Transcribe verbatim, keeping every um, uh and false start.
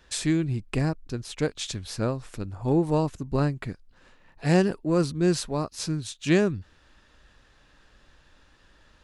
Soon he gapped and stretched himself and hove off the blanket, and it was Miss Watson's Jim.